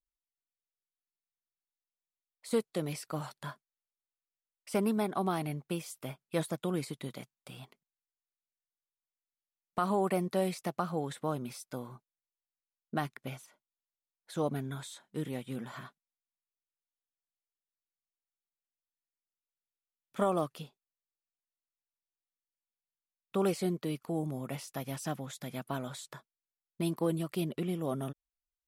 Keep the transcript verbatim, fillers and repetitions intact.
Syttymiskohta. Se nimenomainen piste, josta tuli sytytettiin. Pahuuden töistä pahuus voimistuu. Macbeth. Suomennos Yrjö Jylhä. Prologi. Tuli syntyi kuumuudesta ja savusta ja valosta, niin kuin jokin yliluonnollinen